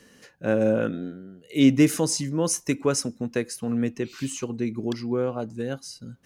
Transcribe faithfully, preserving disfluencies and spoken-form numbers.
Euh, et défensivement, c'était quoi son contexte? On le mettait plus sur des gros joueurs adverses?